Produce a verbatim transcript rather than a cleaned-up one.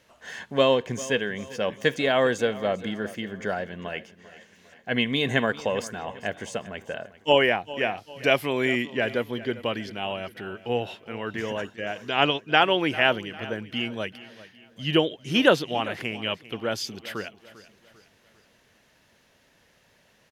Well, considering. So fifty hours of uh, Beaver Fever driving, like, I mean, me and him are close now after something like that. Oh yeah, yeah, definitely, yeah, definitely good buddies now after oh an ordeal like that. Not not only having it, but then being like, you don't. He doesn't want to hang up the rest of the trip.